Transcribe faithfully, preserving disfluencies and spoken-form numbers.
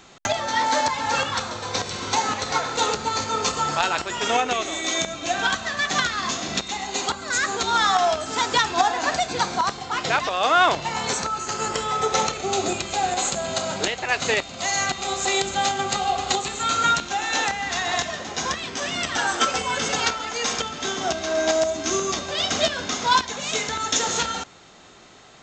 Vai lá, continua não, não. Volta lá, cara. Vamos lá, pro Dia de Amor, depois você tira foto, pode? Tá bom. Letra C.